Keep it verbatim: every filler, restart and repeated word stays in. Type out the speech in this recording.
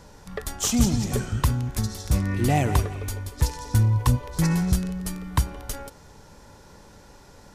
Junior, Larry.